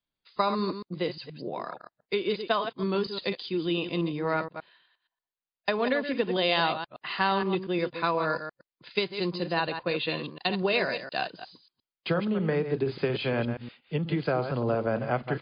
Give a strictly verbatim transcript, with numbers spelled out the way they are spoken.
from this war. It, it felt most acutely in Europe. I wonder if you could lay out how nuclear power fits into that equation and where it does. Germany made the decision in two thousand eleven after